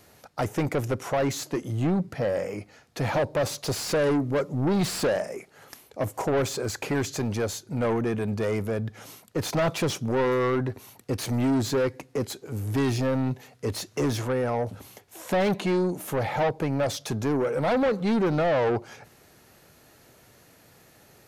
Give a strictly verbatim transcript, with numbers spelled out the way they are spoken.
I think of the price that you pay to help us to say what we say. Of course, as Kirsten just noted and David, it's not just word, it's music, it's vision, it's Israel. Thank you for helping us to do it. And I want you to know